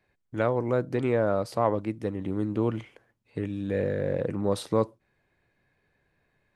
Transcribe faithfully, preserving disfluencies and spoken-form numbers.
لا والله الدنيا صعبة جدا اليومين دول. ال- المواصلات